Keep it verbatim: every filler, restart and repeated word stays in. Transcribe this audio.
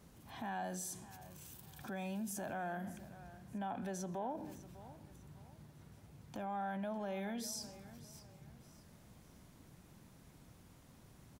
has grains that are not visible. There are no layers.